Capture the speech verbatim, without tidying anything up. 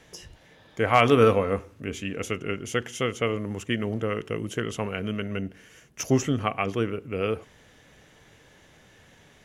Det har aldrig været højere, vil jeg sige. Altså, så, så, så er der måske nogen, der, der udtaler sig om andet, men, men truslen har aldrig været